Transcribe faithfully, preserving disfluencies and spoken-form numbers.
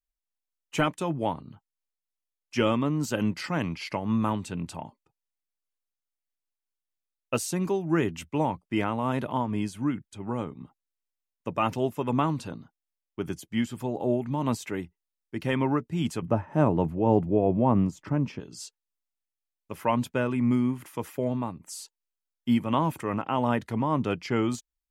Chapter one. Germans entrenched on mountaintop. A single ridge blocked the Allied army's route to Rome. The battle for the mountain, with its beautiful old monastery, became a repeat of the hell of World War One's trenches. The front barely moved for four months, even after an Allied commander chose